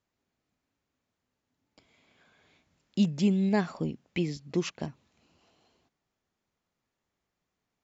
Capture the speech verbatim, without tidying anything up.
иди нахуй пиздушка